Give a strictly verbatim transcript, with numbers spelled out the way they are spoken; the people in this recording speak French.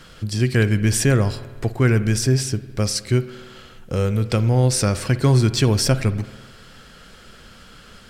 On disait qu'elle avait baissé, alors pourquoi elle a baissé? C'est parce que euh, notamment sa fréquence de tir au cercle a beaucoup.